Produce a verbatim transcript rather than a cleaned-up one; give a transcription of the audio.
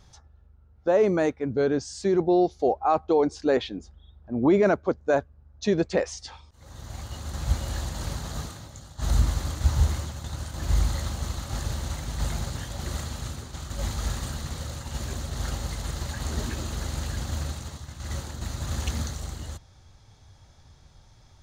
they make inverters suitable for outdoor installations, and we're going to put that to the test.